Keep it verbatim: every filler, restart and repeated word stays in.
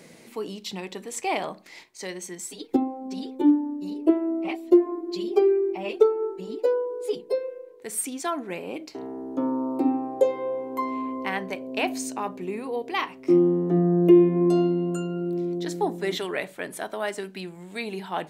for each note of the scale. So this is C, D, E, F, G, A, B, C. The C's are red, and the F's are blue or black. Just for visual reference, otherwise it would be really hard